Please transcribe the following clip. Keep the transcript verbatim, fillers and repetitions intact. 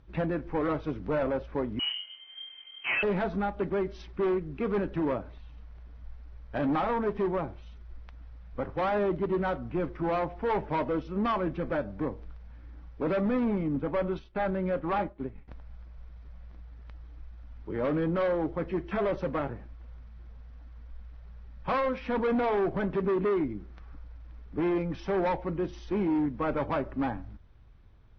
intended for us as well as for you. Has not the Great Spirit given it to us? And not only to us, but why did He not give to our forefathers the knowledge of that book, with a means of understanding it rightly? We only know what you tell us about it. How shall we know when to believe, being so often deceived by the white man?